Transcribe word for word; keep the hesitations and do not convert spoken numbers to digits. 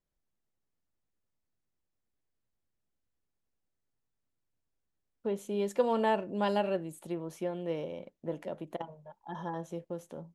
Pues sí, es como una mala redistribución de, del capital, ¿no? Ajá, sí, justo.